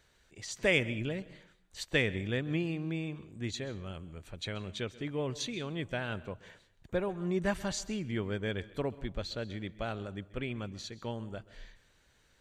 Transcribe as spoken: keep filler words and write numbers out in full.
sterile, sterile, mi, mi diceva, facevano certi gol, sì ogni tanto, però mi dà fastidio vedere troppi passaggi di palla di prima, di seconda.